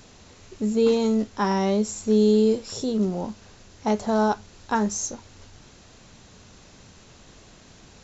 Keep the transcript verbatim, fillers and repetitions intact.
Then I see him at once.